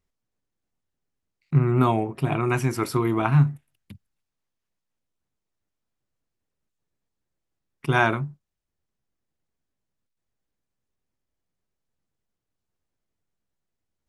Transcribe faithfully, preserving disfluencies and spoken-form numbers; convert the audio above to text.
No, claro, un ascensor sube y baja. Claro.